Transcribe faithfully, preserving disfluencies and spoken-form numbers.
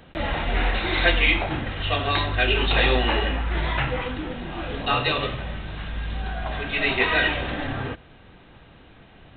开局，双方还是采用拉吊的突击的一些战术。